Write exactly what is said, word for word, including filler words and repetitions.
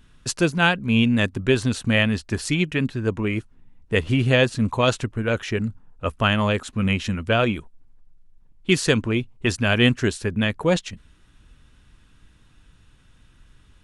This does not mean that the businessman is deceived into the belief that he has in cost of production a final explanation of value. He simply is not interested in that question.